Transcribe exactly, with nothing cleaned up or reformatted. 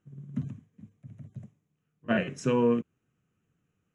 Right. So